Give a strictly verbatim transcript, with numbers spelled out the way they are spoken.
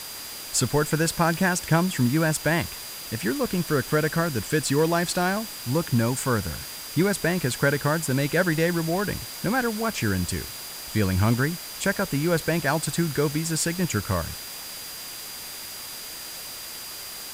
Support for this podcast comes from U S. Bank. If you're looking for a credit card that fits your lifestyle, look no further. U S. Bank has credit cards that make every day rewarding, no matter what you're into. Feeling hungry? Check out the U S. Bank Altitude Go Visa Signature Card.